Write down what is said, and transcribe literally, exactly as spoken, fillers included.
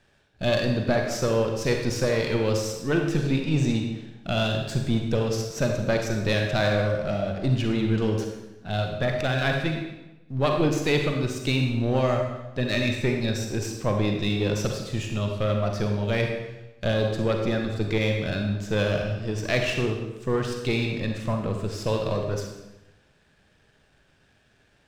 uh, in the back. So safe to say it was relatively easy uh, to beat those centre backs and their entire uh, injury-riddled uh, backline. I think what will stay from this game more than anything is, is probably the uh, substitution of uh, Mateo Morey uh, toward the end of the game, and uh, his actual first game in front of a sold-out West